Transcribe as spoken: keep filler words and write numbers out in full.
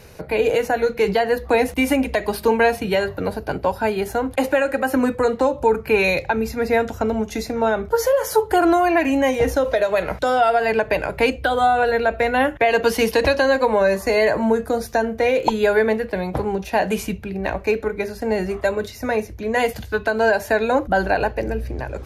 ¿ok? Es algo que ya después dicen que te acostumbras y ya después no se te antoja y eso. Espero que pase muy pronto porque a mí se me sigue antojando muchísimo, pues el azúcar, ¿no? La harina y eso, pero bueno, todo va a valer la pena, ¿ok? Todo va a valer la pena, pero pues sí, estoy tratando como de ser muy constante y obviamente también con mucha disciplina, ¿ok? Porque eso se necesita muchísima disciplina. Estoy tratando de hacerlo, valdrá la pena al final, ¿ok?